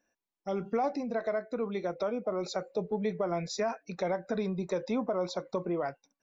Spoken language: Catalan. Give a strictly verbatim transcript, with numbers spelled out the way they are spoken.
El pla tindrà caràcter obligatori per al sector públic valencià i caràcter indicatiu per al sector privat.